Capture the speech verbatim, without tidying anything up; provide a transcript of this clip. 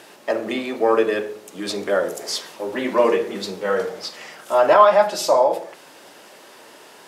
and reworded it using variables, or rewrote it using variables. Uh, now I have to solve